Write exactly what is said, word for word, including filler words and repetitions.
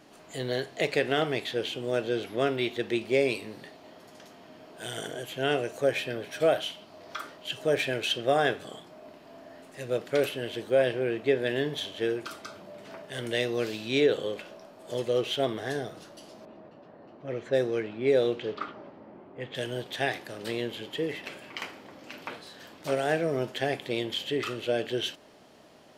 in an economic system where there's money to be gained, uh, it's not a question of trust. It's a question of survival. If a person is a graduate of a given institute and they were to yield, although some have, but if they were to yield, it, it's an attack on the institution. But I don't attack the institutions, I just